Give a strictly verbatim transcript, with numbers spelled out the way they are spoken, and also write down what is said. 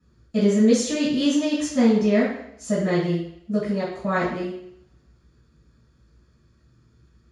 "It is a mystery easily explained, dear," said Maggie, looking up quietly.